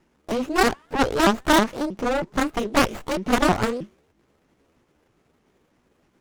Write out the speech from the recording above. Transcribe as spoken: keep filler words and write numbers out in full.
If not, put your stuff into plastic bags and paddle on.